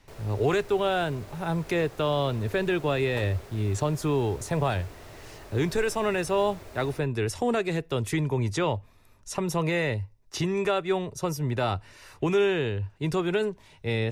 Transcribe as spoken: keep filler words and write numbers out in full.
오랫동안 함께했던 팬들과의 이 선수 생활, 은퇴를 선언해서 야구 팬들 서운하게 했던 주인공이죠. 삼성의 진갑용 선수입니다. 오늘 인터뷰는